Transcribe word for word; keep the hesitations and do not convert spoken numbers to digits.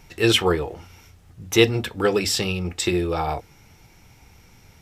Israel didn't really seem to uh,